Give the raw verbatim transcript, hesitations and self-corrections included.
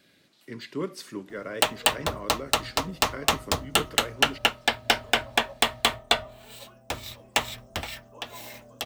Im Sturzflug erreichen Steinadler Geschwindigkeiten von über dreihundert Stundenkilometern.